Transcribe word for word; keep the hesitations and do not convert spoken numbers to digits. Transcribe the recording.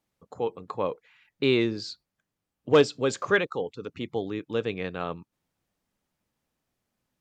quote unquote, is was was critical to the people li living in um